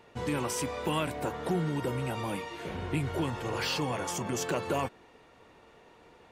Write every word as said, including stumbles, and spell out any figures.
dela se parta como o da minha mãe, enquanto ela chora sobre os cadáveres.